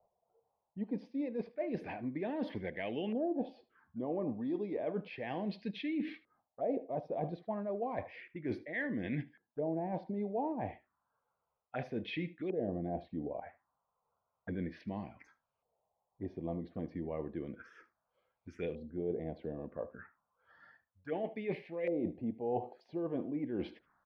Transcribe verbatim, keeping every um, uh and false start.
You can see it in his face. I'm going to be honest with you. I got a little nervous. No one really ever challenged the chief, right? I said, I just want to know why. He goes, airmen don't ask me why. I said, Chief, good airmen ask you why. And then he smiled. He said, let me explain to you why we're doing this. He said, that was a good answer, Airman Parker. Don't be afraid, people, servant leaders.